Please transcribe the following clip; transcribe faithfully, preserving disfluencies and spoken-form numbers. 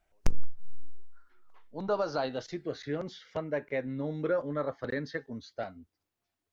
Un devessall de situacions fan d'aquest nombre una referència constant.